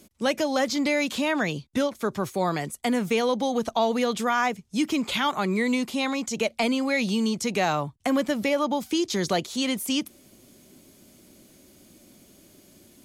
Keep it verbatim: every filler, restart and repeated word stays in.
Like a legendary Camry, built for performance and available with all-wheel drive, you can count on your new Camry to get anywhere you need to go. And with available features like heated seats